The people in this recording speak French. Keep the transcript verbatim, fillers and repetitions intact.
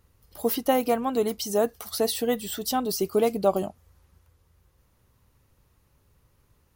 Il profita également de l'épisode pour s'assurer du soutien de ses collègues d'Orient.